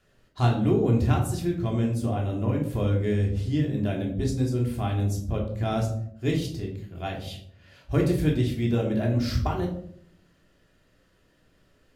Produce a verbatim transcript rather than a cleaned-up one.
Hallo und herzlich willkommen zu einer neuen Folge hier in deinem Business und Finance Podcast Richtig Reich. Heute für dich wieder mit einem spannenden